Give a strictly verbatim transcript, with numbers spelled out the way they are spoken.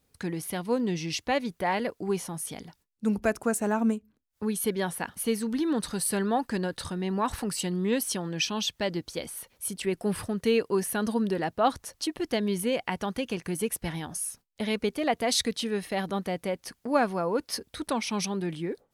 que le cerveau ne juge pas vital ou essentiel. Donc pas de quoi s'alarmer. Oui, c'est bien ça. Ces oublis montrent seulement que notre mémoire fonctionne mieux si on ne change pas de pièce. Si tu es confronté au syndrome de la porte, tu peux t'amuser à tenter quelques expériences. Répéter la tâche que tu veux faire dans ta tête ou à voix haute tout en changeant de lieu.